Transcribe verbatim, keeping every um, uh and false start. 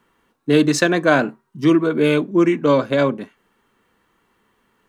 Leydi Senegal julɓe ɓe ɓuri ɗo hewde.